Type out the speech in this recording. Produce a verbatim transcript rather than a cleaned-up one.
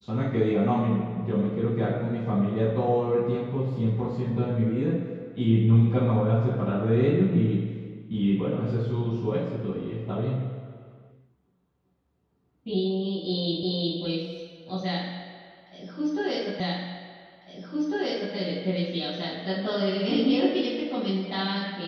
persona que diga, no, mira, yo me quiero quedar con mi familia todo el tiempo, cien por ciento de mi vida, y nunca me voy a separar de ellos, y, y bueno, ese es su, su éxito y está bien. Sí, y, y pues, o sea, eh, justo eso, o sea, eh, justo eso te, te decía, o sea, tanto el, el miedo que yo te comentaba